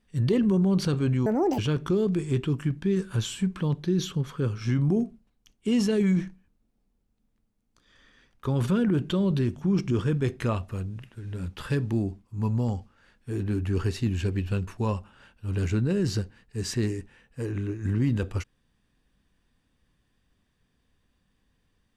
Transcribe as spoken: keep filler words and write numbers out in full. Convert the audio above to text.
Dès le moment de sa venue, Jacob est occupé à supplanter son frère jumeau, Ésaü. Quand vint le temps des couches de Rebecca, un très beau moment de, du récit du chapitre vingt-trois dans la Genèse, c'est, lui n'a pas